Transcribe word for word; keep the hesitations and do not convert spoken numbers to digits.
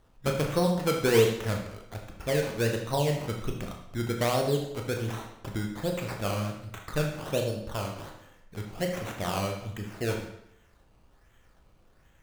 But the front of a bird temple, at the place where the columns were put up, you divided the cities to do twenty stars into twenty-seven parts, and twenty stars into forty.